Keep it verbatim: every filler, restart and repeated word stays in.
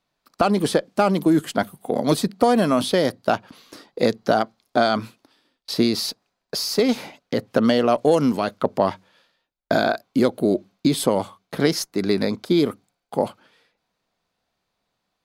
Tämä on, niin kuin se, tämä on niin kuin yksi näkökulma. Mutta sitten toinen on se, että, että ää, siis se, että meillä on vaikkapa ää, joku iso kristillinen kirkko,